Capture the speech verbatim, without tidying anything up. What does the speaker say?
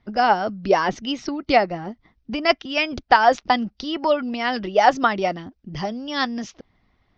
ಮಗಾ ಬ್ಯಾಸಗಿ ಸೂಟ್ಯಾಗ ದಿನಕ್ ಎಂಟ್ ತಾಸ್ ತನ್ ಕೀಬೋರ್ಡ್ ಮ್ಯಾಲ್ ರಿಯಾಜ್ ಮಾಡ್ಯಾನ, ಧನ್ಯ ಅನ್ನಸ್ತ.